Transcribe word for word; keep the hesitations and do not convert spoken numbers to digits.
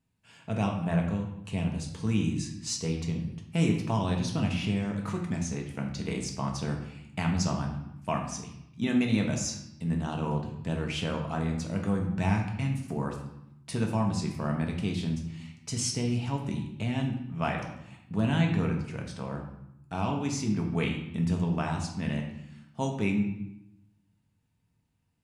about medical cannabis. Please stay tuned. Hey, it's Paul. I just want to share a quick message from today's sponsor, Amazon Pharmacy. You know, many of us in the Not Old, Better Show audience are going back and forth to the pharmacy for our medications to stay healthy and vital. When I go to the drugstore, I always seem to wait until the last minute, hoping